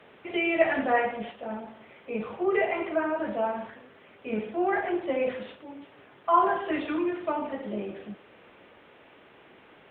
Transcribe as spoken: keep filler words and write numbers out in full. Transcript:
leren en bij te staan, in goede en kwade dagen, in voor- en tegenspoed, alle seizoenen van het leven.